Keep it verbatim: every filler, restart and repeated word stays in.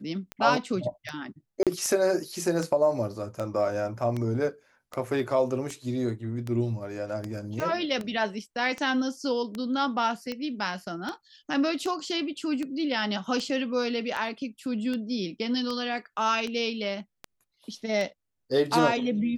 diyeyim. Daha Ama, çocuk yani. İki sene, iki senesi falan var zaten daha yani. Tam böyle kafayı kaldırmış giriyor gibi bir durum var yani ergenliğe. Şöyle biraz istersen nasıl olduğundan bahsedeyim ben sana. Hani böyle çok şey bir çocuk değil yani. Haşarı böyle bir erkek çocuğu değil. Genel olarak aileyle işte Evcil aile büyük